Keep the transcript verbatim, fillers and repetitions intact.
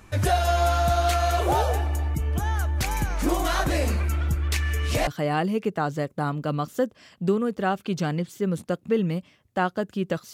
ख्याल है कि ताज़ा इक़दाम का मकसद दोनों इतराफ़ की जानिब से मुस्तक़बिल में ताकत की तक़सीम